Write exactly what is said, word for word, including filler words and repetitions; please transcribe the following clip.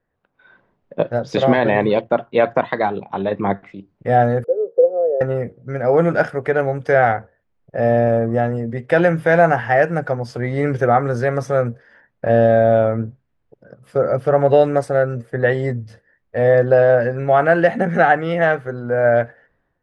لا بس بصراحة اشمعنى يعني، فيلم، إيه اكتر ايه اكتر حاجه عل- علقت معاك فيه؟ يعني الفيلم بصراحة يعني من أوله لآخره كده ممتع. آه يعني بيتكلم فعلا عن حياتنا كمصريين بتبقى عاملة ازاي مثلا. آه في في رمضان مثلا، في العيد. آه ل- المعاناة اللي احنا بنعانيها في